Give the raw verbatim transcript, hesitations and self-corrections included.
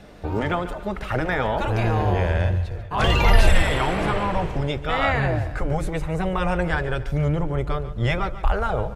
우리랑은 조금 다르네요. 그러게요. 예. 아니 확실히 영상으로 보니까 네. 그 모습이 상상만 하는 게 아니라 두 눈으로 보니까 이해가 빨라요.